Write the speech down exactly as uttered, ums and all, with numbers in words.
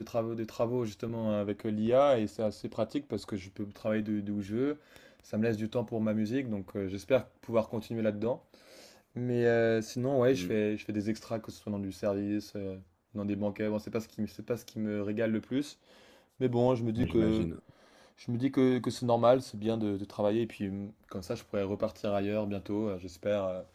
de travaux, de travaux justement avec l'I A et c'est assez pratique parce que je peux travailler de- d'où je veux. Ça me laisse du temps pour ma musique, donc euh, j'espère pouvoir continuer là-dedans. Mais euh, sinon, ouais, je Mm. fais, je fais des extras, que ce soit dans du service, euh, dans des banquets. Bon, c'est pas ce qui, me- c'est pas ce qui me régale le plus. Mais bon, je me dis que J'imagine. je me dis que, que c'est normal, c'est bien de, de travailler et puis mm, comme ça, je pourrais repartir ailleurs bientôt, euh, j'espère. euh,